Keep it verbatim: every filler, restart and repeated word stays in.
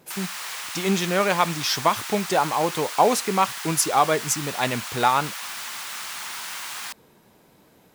Die Ingenieure haben die Schwachpunkte am Auto ausgemacht und sie arbeiten sie mit einem Plan